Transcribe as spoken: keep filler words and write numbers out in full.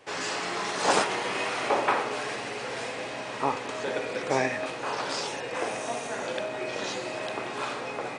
好，该。